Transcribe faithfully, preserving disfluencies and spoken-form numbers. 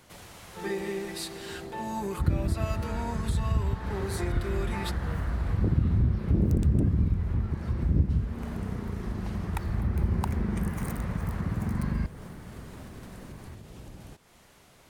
Por causa dos opositores.